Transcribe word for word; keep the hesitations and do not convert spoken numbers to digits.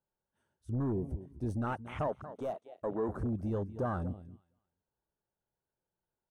This move does not help get a Roku deal done